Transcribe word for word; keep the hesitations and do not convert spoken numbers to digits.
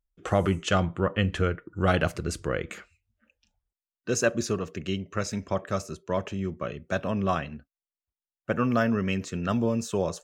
probably jump into it right after this break. This episode of the Gegenpressing podcast is brought to you by BetOnline. BetOnline remains your number one source